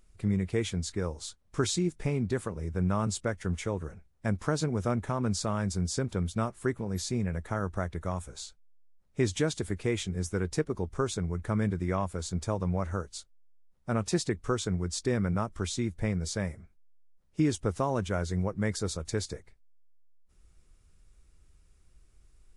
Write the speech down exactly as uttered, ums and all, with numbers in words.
communication skills, perceive pain differently than non-spectrum children, and present with uncommon signs and symptoms not frequently seen in a chiropractic office. His justification is that a typical person would come into the office and tell them what hurts. An autistic person would stim and not perceive pain the same. He is pathologizing what makes us autistic.